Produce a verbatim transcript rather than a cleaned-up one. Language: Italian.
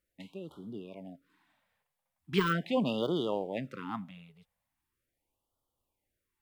e quindi erano bianchi o neri o entrambi.